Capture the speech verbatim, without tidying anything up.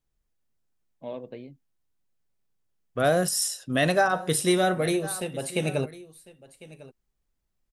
और बताइए। बस मैंने कहा आप पिछली बार बड़ी उससे बच के निकल